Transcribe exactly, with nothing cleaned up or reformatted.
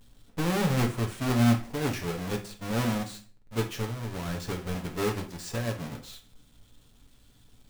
We are here for feeling pleasure amidst moments which otherwise have been devoted to sadness.